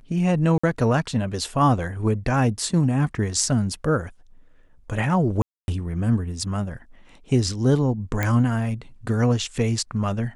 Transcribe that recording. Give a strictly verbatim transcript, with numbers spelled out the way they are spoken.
He had no recollection of his father, who had died soon after his son's birth, but how well he remembered his mother, his little brown-eyed, girlish-faced mother.